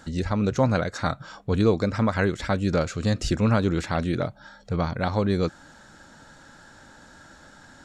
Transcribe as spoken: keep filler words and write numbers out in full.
以及他们的状态来看，我觉得我跟他们还是有差距的。首先体重上就是有差距的，对吧？然后这个